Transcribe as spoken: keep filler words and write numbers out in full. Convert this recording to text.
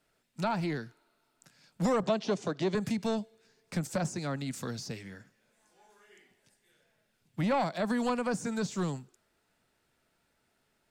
Not here. We're a bunch of forgiven people confessing our need for a Savior. We are, every one of us in this room.